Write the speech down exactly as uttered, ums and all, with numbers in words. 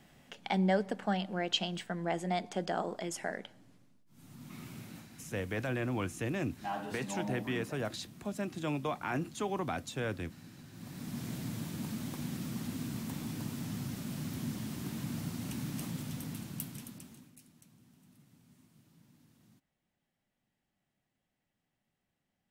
and note the point where a change from resonant to dull is heard. 매달 내는 월세는 매출 대비해서 약 십 퍼센트 정도 안쪽으로 맞춰야 되고.